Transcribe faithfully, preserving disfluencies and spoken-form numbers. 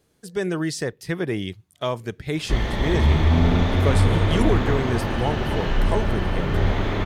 has been the receptivity of the patient community? Because you were doing this long before COVID hit.